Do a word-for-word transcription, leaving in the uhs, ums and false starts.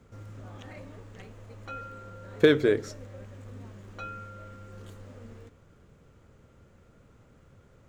Pipiks.